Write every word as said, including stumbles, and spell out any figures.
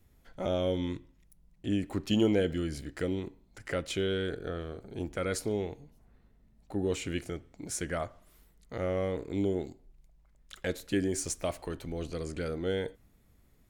Ам, и Кутиньо не е бил извикан, така че а, интересно кого ще викнат сега. А, но ето ти един състав, който може да разгледаме.